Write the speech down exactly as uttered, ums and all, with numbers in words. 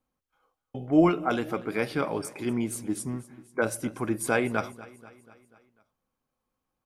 Obwohl alle Verbrecher aus Krimis wissen, dass die Polizei nach